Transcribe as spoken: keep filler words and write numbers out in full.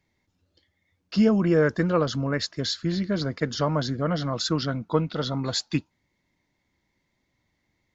Qui hauria d'atendre les molèsties físiques d'aquests homes i dones en els seus encontres amb les TIC?